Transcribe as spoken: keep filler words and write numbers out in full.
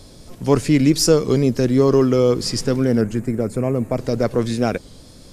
vor fi lipsă în interiorul sistemului energetic național în partea de aprovizionare.